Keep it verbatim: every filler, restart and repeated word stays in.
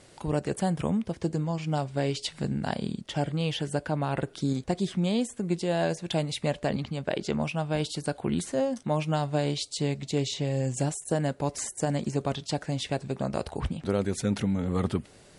radiocentrum, to wtedy można wejść w najczarniejsze zakamarki takich miejsc, gdzie zwyczajny śmiertelnik nie wejdzie. Można wejść za kulisy, można wejść gdzieś za scenę, pod scenę i zobaczyć, jak ten świat wygląda od kuchni. Do radiocentrum warto